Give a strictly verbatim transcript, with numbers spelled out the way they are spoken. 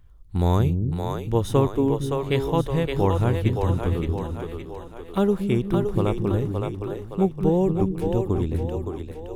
মই বছৰটোৰ শেষতহে পঢ়াৰ সিদ্ধান্ত ল'লো আৰু সেইটোৰ ফলাফলে মোক বৰ দুঃখিত কৰিলে।